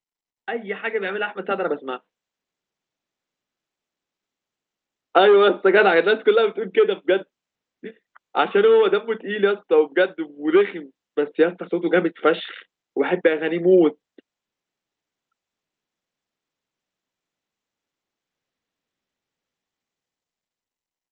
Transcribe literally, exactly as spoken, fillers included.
اي حاجه بيعملها احمد سعد انا بسمعها. ايوه يا اسطى جدع، الناس كلها بتقول كده بجد، عشان هو دمه تقيل يا اسطى وبجد ورخم، بس يا اسطى صوته جامد فشخ وبحب اغانيه موت.